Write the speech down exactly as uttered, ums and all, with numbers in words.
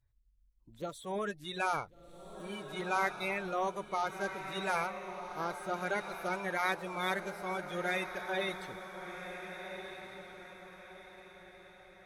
जशोर जिला ई जिलाकेँ लगपासक जिला आ शहरक सङ्ग राजमार्ग सँ जोड़ैत अछि।